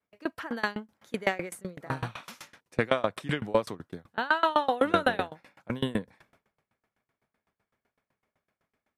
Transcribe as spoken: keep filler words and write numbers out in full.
끝판왕 기대하겠습니다. 아, 제가 기를 모아서 올게요. 아, 얼마나요? 네네. 아니